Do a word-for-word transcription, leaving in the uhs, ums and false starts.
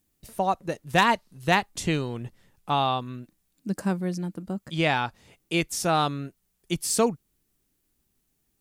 thought that that, that tune... Um, the cover is not the book? Yeah. It's um, it's so